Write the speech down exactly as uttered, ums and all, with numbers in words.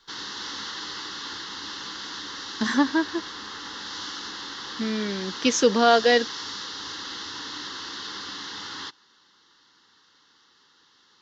हुँ, कि सुबह अगर